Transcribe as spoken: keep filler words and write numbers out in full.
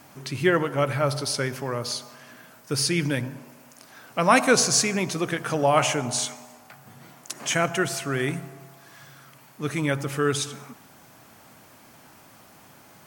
to hear what God has to say for us this evening. I'd like us this evening to look at Colossians chapter three, looking at the first